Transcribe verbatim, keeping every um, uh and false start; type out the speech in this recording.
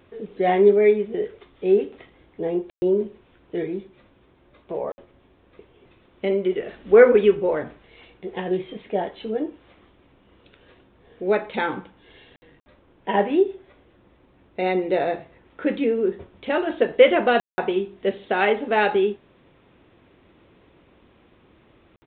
This is January the eighth, nineteen thirty-four. And uh, where were you born? In Abbey, Saskatchewan. What town? Abbey. And uh, could you tell us a bit about Abbey, the size of Abbey?